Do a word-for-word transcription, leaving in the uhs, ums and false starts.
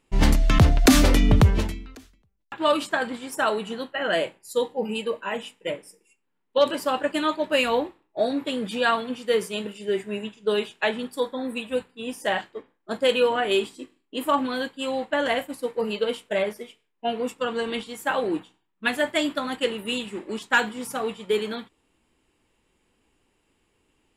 Atual estado de saúde do Pelé, socorrido às pressas. Bom, pessoal, para quem não acompanhou, ontem, dia um de dezembro de dois mil e vinte e dois, a gente soltou um vídeo aqui, certo? Anterior a este, informando que o Pelé foi socorrido às pressas com alguns problemas de saúde. Mas até então, naquele vídeo, o estado de saúde dele não